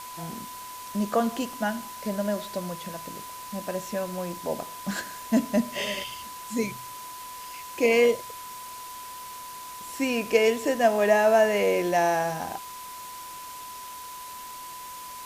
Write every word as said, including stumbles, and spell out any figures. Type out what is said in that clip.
Nicole Kidman, que no me gustó mucho la película, me pareció muy boba. Sí, que sí, que él se enamoraba de la